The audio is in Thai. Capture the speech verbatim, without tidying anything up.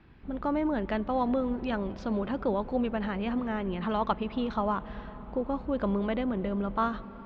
มันก็ไม่เหมือนกันเปล่าวะมึงอย่างสมมุติถ้าเกิดว่ากูมีปัญหาที่ทำงานอย่างเงี้ยทะเลาะกับพี่ๆเขาอะกูก็คุยกับมึงไม่ได้เหมือนเดิมแล้วป่ะ